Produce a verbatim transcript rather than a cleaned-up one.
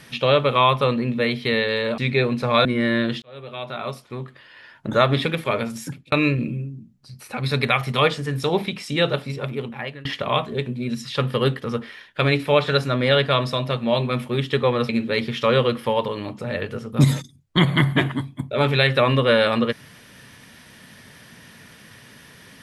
Steuerberater und irgendwelche Züge und zahlen mir Steuerberaterausflug. Und da habe ich schon gefragt, also das schon, da habe ich so gedacht, die Deutschen sind so fixiert auf, die, auf ihren eigenen Staat irgendwie, das ist schon verrückt. Also kann mir nicht vorstellen, dass in Amerika am Sonntagmorgen beim Frühstück aber das irgendwelche Steuerrückforderungen unterhält. Also da, da haben wir vielleicht andere, andere